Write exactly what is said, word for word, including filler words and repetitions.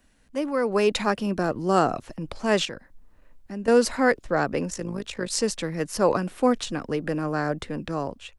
They were away talking about love and pleasure, and those heart-throbbings in which her sister had so unfortunately been allowed to indulge.